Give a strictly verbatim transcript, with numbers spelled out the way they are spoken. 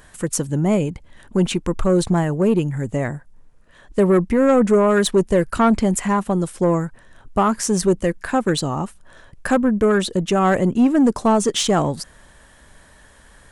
efforts of the maid when she proposed my awaiting her there. There were bureau drawers with their contents half on the floor, boxes with their covers off, cupboard doors ajar, and even the closet shelves